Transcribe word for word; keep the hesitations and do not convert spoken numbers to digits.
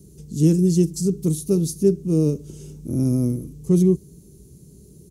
жеріне жеткізіп дұрыстап істеп көзге